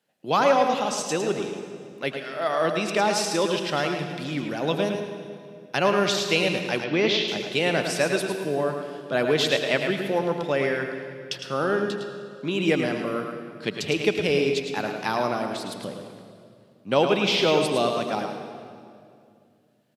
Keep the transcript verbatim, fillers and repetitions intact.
Why all the hostility? Like, are these guys still just trying to be relevant? I don't understand it. I wish, again, I've said this before, but I wish that every former player turned media member could take a page out of Allen Iverson's playbook. Nobody shows love like I do.